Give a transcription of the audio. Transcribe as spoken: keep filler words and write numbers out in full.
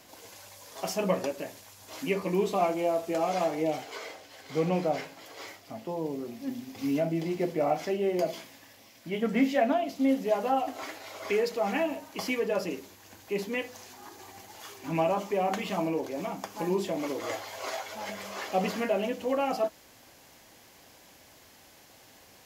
असर बढ़ जाता है। ये खलूस आ गया, प्यार आ गया दोनों का। हाँ, तो मियाँ बीवी के प्यार से ये ये जो डिश है ना, इसमें ज़्यादा टेस्ट आना है इसी वजह से कि इसमें हमारा प्यार भी शामिल हो गया ना, खलूस शामिल हो गया। अब इसमें डालेंगे थोड़ा सा